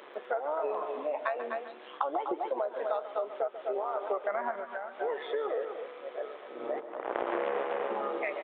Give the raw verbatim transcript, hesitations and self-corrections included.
the trust thing. And I would like to tell much about some trust. So can I have a chance? Yeah, sure. Okay.